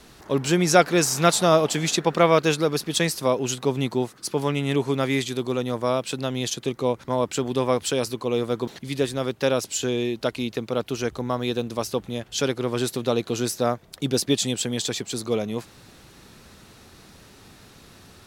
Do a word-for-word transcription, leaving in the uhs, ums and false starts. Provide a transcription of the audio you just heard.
Olbrzymi zakres, znaczna oczywiście poprawa też dla bezpieczeństwa użytkowników, spowolnienie ruchu na wjeździe do Goleniowa, przed nami jeszcze tylko mała przebudowa przejazdu kolejowego i widać nawet teraz przy takiej temperaturze, jaką mamy jeden do dwóch stopnie, szereg rowerzystów dalej korzysta i bezpiecznie przemieszcza się przez Goleniów.